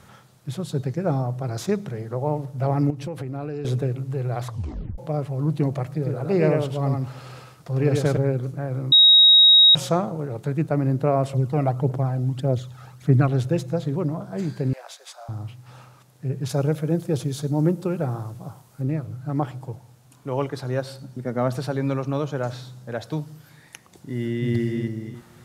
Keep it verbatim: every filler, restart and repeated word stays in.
Eso se te queda para siempre. Y luego daban muchos finales de, de las copas o el último partido de la Liga. O sea, podría ser el, el Barça, o el Atleti también entraba sobre todo en la Copa en muchas finales de estas. Y bueno, ahí tenías esas, esas referencias y ese momento era oh, genial, era mágico. Luego el que salías, el que acabaste saliendo en los nodos eras, eras tú. Y...